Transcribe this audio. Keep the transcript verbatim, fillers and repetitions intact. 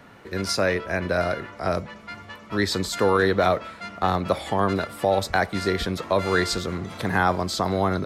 insight and uh, a recent story about um, the harm that false accusations of racism can have on someone, and